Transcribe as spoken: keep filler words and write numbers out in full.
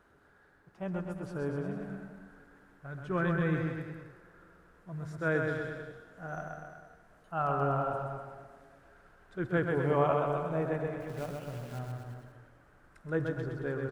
attendance this evening. Uh, joining me on the stage uh, are uh, two people who are, need any introduction, um, legends of their